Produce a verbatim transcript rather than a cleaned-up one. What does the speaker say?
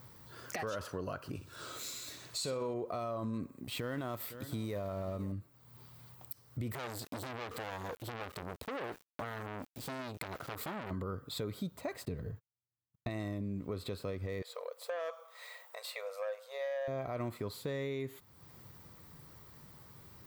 Gotcha. For us, we're lucky. So, um, sure enough, sure he, um, because he wrote the, he wrote the report, um, he got her phone number, so he texted her and was just like, hey, so what's up? And she was like, yeah, I don't feel safe.